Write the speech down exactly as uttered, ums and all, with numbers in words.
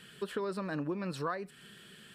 Culturalism and women's rights